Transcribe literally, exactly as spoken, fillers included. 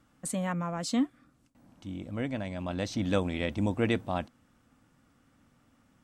အဆင်ရမှာပါရှင်ဒီ American နိုင်ငံမှာလက်ရှိလုံနေတဲ့ Democratic Party